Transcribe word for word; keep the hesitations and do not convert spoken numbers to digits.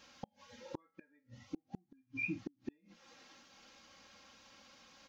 quoique avec beaucoup de difficultés.